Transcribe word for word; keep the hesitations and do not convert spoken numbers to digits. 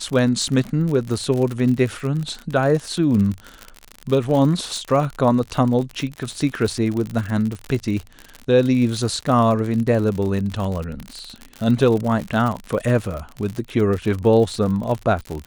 when smitten with the sword of indifference, dieth soon, but once struck on the tunnelled cheek of secrecy with the hand of pity, there leaves a scar of indelible intolerance, until wiped out for ever with the curative balsam of battle